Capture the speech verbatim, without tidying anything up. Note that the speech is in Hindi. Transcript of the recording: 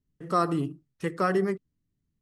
थेक्काडी। थेक्काडी में